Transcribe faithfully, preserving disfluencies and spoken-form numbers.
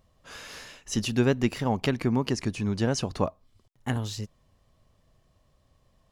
Si tu devais te décrire en quelques mots, qu'est-ce que tu nous dirais sur toi ? Alors j'ai